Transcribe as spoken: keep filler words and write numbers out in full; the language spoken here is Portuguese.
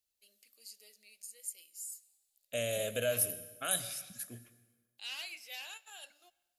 Olímpicos de dois mil e dezesseis. É, Brasil. Ai, desculpa. Ai, já?